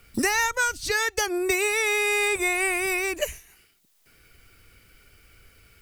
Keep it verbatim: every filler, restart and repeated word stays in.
Never should I need